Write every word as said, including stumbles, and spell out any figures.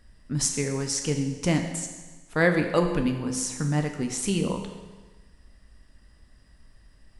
The atmosphere was getting dense, for every opening was hermetically sealed.